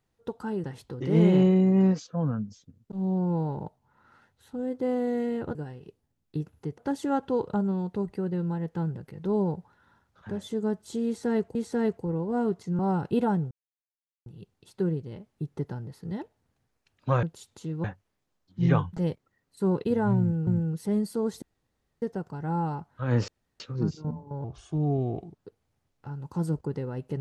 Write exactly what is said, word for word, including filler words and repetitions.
と書いた人で、えー、そうなんですね。そう、それで海外行って、私はとあの東京で生まれたんだけど、はい。私が小さい、小さい頃はうちのはイランに一人で行ってたんですね。はい。父は。イラン。で、そう、イラン、うん、戦争してたから、はい、そうですね。あの、そう、あの家族では行け